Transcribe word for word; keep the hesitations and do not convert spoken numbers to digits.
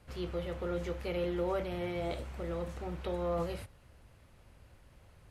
tipo c'è quello giocherellone, quello appunto che